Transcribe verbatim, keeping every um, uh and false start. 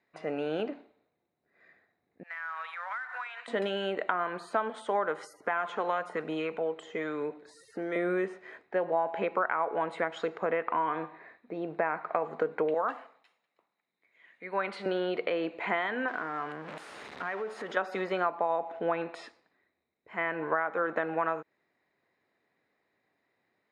to need. Now you are going to need um, some sort of spatula to be able to smooth the wallpaper out once you actually put it on the back of the door. You're going to need a pen. Um, I would suggest using a ballpoint pen rather than one of